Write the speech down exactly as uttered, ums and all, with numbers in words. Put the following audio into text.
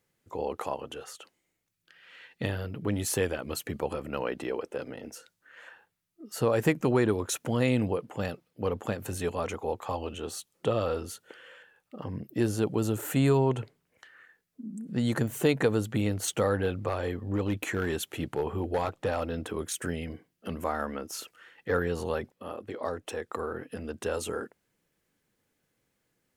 ecologist. And when you say that, most people have no idea what that means. So I think the way to explain what plant, what a plant physiological ecologist does um, is it was a field that you can think of as being started by really curious people who walked out into extreme environments, areas like uh, the Arctic or in the desert,